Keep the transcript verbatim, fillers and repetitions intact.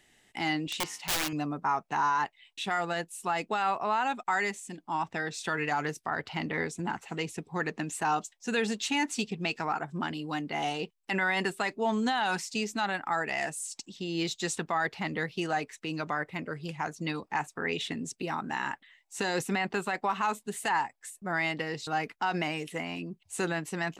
And she's telling them about that. Charlotte's like, well, a lot of artists and authors started out as bartenders, and that's how they supported themselves. So there's a chance he could make a lot of money one day. And Miranda's like, well, no, Steve's not an artist. He's just a bartender. He likes being a bartender. He has no aspirations beyond that. So Samantha's like, well, how's the sex? Miranda's like, amazing. So then Samantha